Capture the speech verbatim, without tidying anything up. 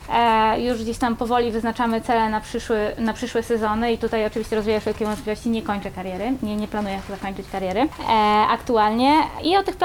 E, już gdzieś tam powoli wyznaczamy cele na, przyszły, na przyszłe sezony i tutaj oczywiście rozwijaję wszelkie możliwości, nie kończę kariery, nie, nie planuję zakończyć kariery e, aktualnie i o tych